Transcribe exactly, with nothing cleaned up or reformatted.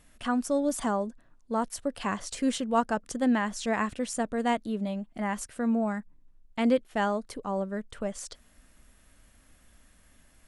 Council was held, lots were cast who should walk up to the master after supper that evening and ask for more, and it fell to Oliver Twist.